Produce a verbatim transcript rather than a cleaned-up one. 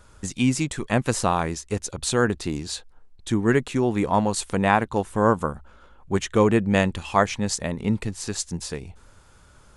It is easy to emphasize its absurdities, to ridicule the almost fanatical fervor which goaded men to harshness and inconsistency.